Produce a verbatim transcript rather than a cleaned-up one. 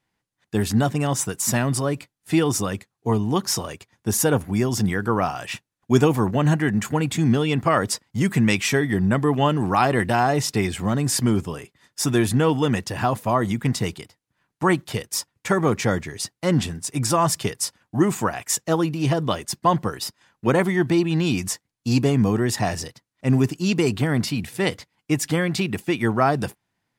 There's nothing else that sounds like, feels like, or looks like the set of wheels in your garage. With over one hundred twenty-two million parts, you can make sure your number one ride or die stays running smoothly. So there's no limit to how far you can take it. Brake kits, turbochargers, engines, exhaust kits, roof racks, L E D headlights, bumpers, whatever your baby needs, eBay Motors has it. And with eBay Guaranteed Fit, it's guaranteed to fit your ride the